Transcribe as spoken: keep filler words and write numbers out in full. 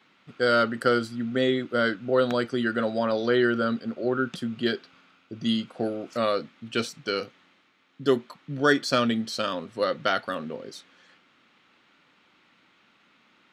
uh, because you may, uh, more than likely, you're going to want to layer them in order to get the uh, just the the right sounding sound uh, background noise.